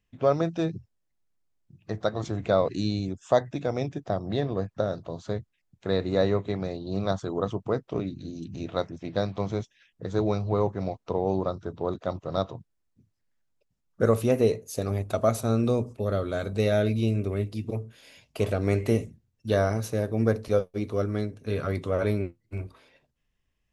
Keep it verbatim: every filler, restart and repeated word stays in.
Actualmente está clasificado y fácticamente también lo está. Entonces, creería yo que Medellín asegura su puesto y, y- y ratifica entonces ese buen juego que mostró durante todo el campeonato. Pero fíjate, se nos está pasando por hablar de alguien, de un equipo que realmente ya se ha convertido habitualmente, eh, habitual en